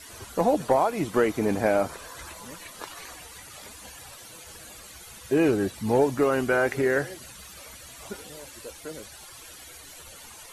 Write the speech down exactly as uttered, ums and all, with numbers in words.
The whole body's breaking in half. Ew, there's mold growing back here.